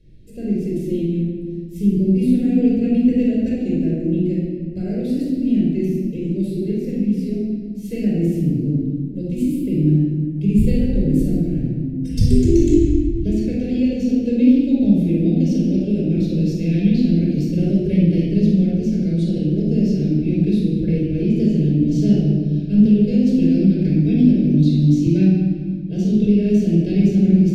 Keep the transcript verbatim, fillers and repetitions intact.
Les enseño, sin condicionar el trámite de la tarjeta única. Para los estudiantes, el costo del servicio será de cinco. Notisistema, Grisela Torres Zambrano. La Secretaría de Salud de México confirmó que hasta el cuatro de marzo de este año se han registrado treinta y tres muertes a causa del brote de sarampión que sufre el país desde el año pasado, ante lo que ha desplegado una campaña de promoción masiva. Las autoridades sanitarias han registrado